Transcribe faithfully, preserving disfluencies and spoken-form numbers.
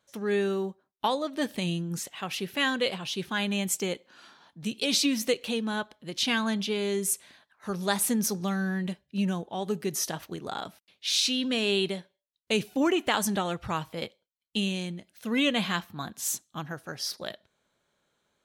through all of the things, how she found it, how she financed it, the issues that came up, the challenges, her lessons learned, you know, all the good stuff we love. She made a forty thousand dollars profit in three and a half months on her first flip.